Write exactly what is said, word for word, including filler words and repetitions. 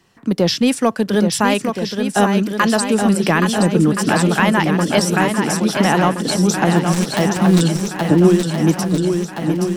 mit der Schneeflocke drin der zeigt. Drin ähm, drin anders dürfen wir sie gar nicht mehr benutzen. Also ein reiner M und S-Reifen ist nicht mehr erlaubt. Es muss also noch als Null mit.